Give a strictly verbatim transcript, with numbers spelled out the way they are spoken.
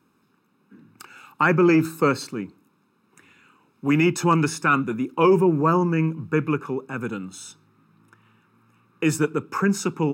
I believe, firstly, we need to understand that the overwhelming biblical evidence is that the principle